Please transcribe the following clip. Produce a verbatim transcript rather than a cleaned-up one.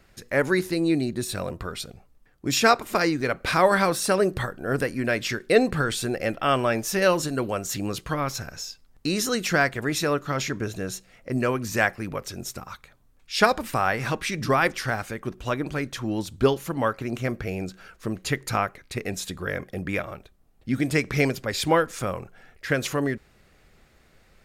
everything you need to sell in person. With Shopify, you get a powerhouse selling partner that unites your in-person and online sales into one seamless process. Easily track every sale across your business and know exactly what's in stock. Shopify helps you drive traffic with plug-and-play tools built for marketing campaigns from TikTok to Instagram and beyond. You can take payments by smartphone, transform your